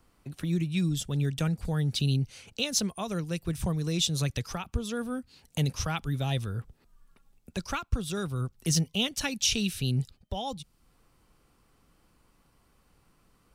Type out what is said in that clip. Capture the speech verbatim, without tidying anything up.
for you to use when you're done quarantining, and some other liquid formulations like the Crop Preserver and the Crop Reviver. The Crop Preserver is an anti-chafing ball